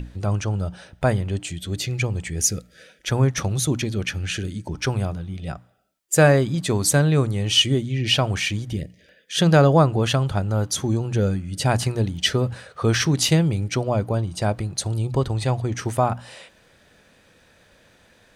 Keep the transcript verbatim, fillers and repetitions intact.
当中呢，扮演着举足轻重的角色，成为重塑这座城市的一股重要的力量。在一九三六年十月一日上午十一点，盛大的万国商团呢，簇拥着余洽清的礼车和数千名中外观礼嘉宾，从宁波同乡会出发，